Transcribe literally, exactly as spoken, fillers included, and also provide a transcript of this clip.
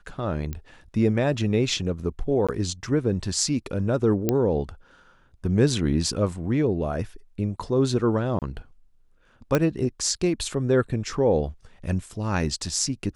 kind, the imagination of the poor is driven to seek another world. The miseries of real life enclose it around. But it escapes from their control and flies to seek its